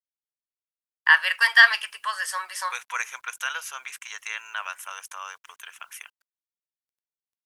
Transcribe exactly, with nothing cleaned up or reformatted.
A ver, cuéntame qué tipos de zombies son. Pues, por ejemplo, están los zombies que ya tienen un avanzado estado de putrefacción.